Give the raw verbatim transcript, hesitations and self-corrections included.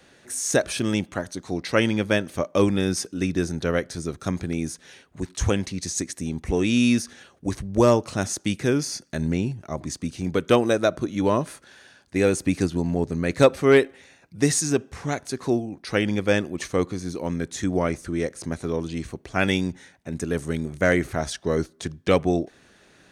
Exceptionally practical training event for owners, leaders, and directors of companies with twenty to sixty employees, with world-class speakers, and me, I'll be speaking, but don't let that put you off. The other speakers will more than make up for it. This is a practical training event which focuses on the two Y three X methodology for planning and delivering very fast growth to double